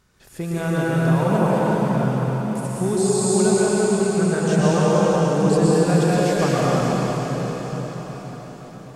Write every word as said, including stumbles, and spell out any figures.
Finger nach Daumen, Fußsohle und dann schauen, wo sind vielleicht Entspannung.